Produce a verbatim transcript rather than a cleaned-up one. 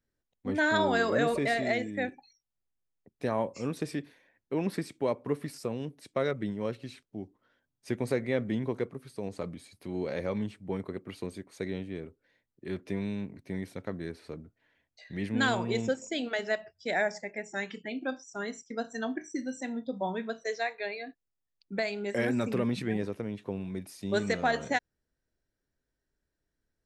Mas, Não, tipo, eu, eu não eu, sei é, é isso que eu... se tem al- eu não sei se, eu não sei se, tipo, a profissão se paga bem. Eu acho que, tipo, você consegue ganhar bem em qualquer profissão, sabe? Se tu é realmente bom em qualquer profissão, você consegue ganhar dinheiro. Eu tenho, eu tenho isso na cabeça, sabe? Mesmo Não, isso não. sim, mas é porque eu acho que a questão é que tem profissões que você não precisa ser muito bom e você já ganha bem mesmo É assim, naturalmente bem, entendeu? exatamente, como Você pode medicina. ser